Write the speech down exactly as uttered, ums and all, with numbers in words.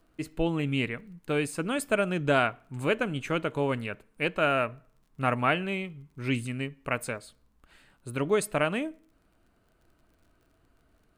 в полной мере. То есть, с одной стороны, да, в этом ничего такого нет. Это нормальный жизненный процесс. С другой стороны,